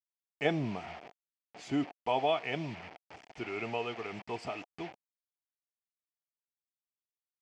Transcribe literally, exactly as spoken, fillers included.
M. Suppa var M. Tror de hadde glemt å salte.